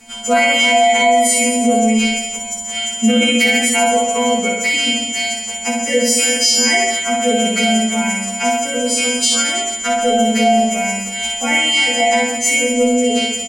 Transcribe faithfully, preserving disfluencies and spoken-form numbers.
Why are you going? No, you can't have all the peace. I feel sunshine, I feel the good vibe. I feel sunshine, I feel the good vibe. Why are you acting with me?